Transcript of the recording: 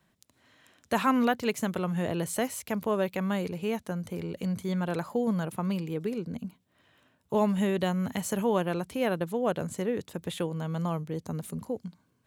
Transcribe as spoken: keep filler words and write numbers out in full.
Det handlar till exempel om hur L S S kan påverka möjligheten till intima relationer och familjebildning. Och om hur den S R H-relaterade vården ser ut för personer med normbrytande funktion.